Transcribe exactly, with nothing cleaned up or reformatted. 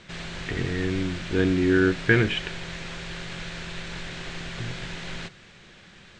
and then you're finished.